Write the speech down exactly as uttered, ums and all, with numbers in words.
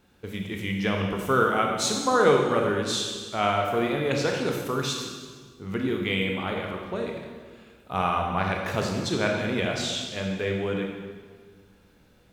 if you if you gentlemen prefer. Uh, Super Mario Brothers uh, for the N E S is actually the first video game I ever played. Um, I had cousins who had an N E S, and they would